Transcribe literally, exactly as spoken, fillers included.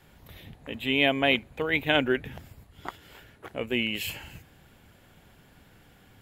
G M made three hundred of these